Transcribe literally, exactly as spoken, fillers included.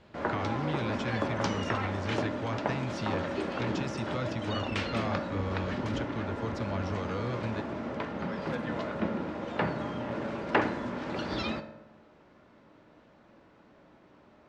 Calmi, le cere firmelor să analizeze cu atenție în ce situații vor aplica uh, conceptul de forță majoră. Unde...